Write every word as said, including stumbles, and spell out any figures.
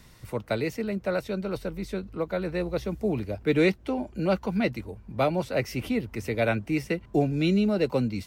Fortalece la instalación de los servicios locales de educación pública, pero esto no es cosmético. Vamos a exigir que se garantice un mínimo de condiciones